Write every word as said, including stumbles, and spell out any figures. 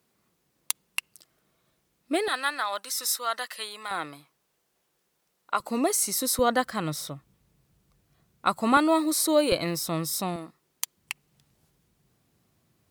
Me nana na odi susu adaka yi maame. Akoma si susu adaka no so. Akoma no ahosuo ye nsonson.